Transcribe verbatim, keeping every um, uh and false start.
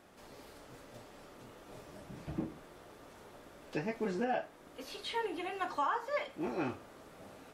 The heck was that? Is he trying to get in the closet? Uh-uh.